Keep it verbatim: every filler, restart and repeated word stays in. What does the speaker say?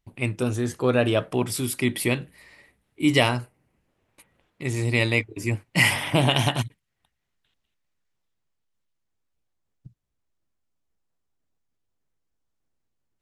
Entonces cobraría por suscripción y ya, ese sería el negocio.